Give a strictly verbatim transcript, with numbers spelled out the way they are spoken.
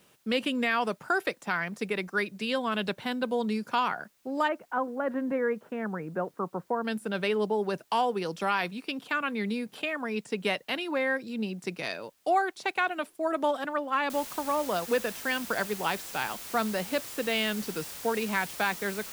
making now the perfect time to get a great deal on a dependable new car. Like a legendary Camry built for performance and available with all-wheel drive, you can count on your new Camry to get anywhere you need to go. Or check out an affordable and reliable Corolla with a trim for every lifestyle. From the hip sedan to the sporty hatchback, there's a